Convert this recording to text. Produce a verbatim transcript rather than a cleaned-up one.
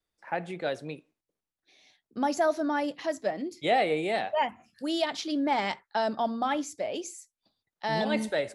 How did you guys meet? Myself and my husband. Yeah, yeah, yeah. Yeah. We actually met um, on MySpace. Um, MySpace.